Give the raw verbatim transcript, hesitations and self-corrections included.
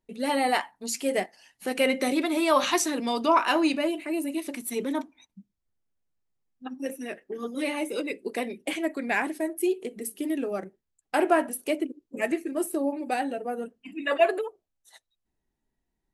لا لا لا مش كده. فكانت تقريبا هي وحشها الموضوع قوي، باين حاجه زي كده، فكانت سايبانا. بس والله عايزه اقول لك، وكان احنا كنا عارفه انتي الديسكين اللي ورا، اربع ديسكات اللي قاعدين في النص، وهم بقى الاربعه دول كنا برضه.